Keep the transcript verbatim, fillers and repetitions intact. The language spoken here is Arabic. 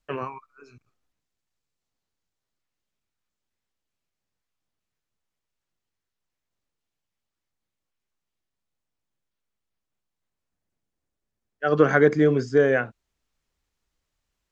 ما هو لازم. ياخدوا الحاجات ليهم ازاي يعني؟